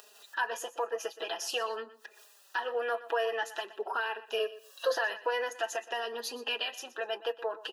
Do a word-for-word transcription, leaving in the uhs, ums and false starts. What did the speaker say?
a veces por desesperación. Algunos pueden hasta empujarte, tú sabes, pueden hasta hacerte daño sin querer simplemente porque